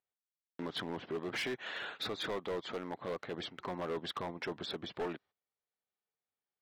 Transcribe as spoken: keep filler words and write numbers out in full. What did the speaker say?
მოცემულობის პირობებში სოციალურად დაუცველი მოქალაქეების მდგომარეობის გაუმჯობესების პოლიტიკა